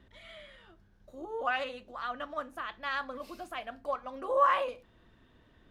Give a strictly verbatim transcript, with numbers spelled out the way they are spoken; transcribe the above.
คุยกูเอาน้ำมนต์สาดหน้ามึงแล้วกูจะใส่น้ำกรดลงด้วย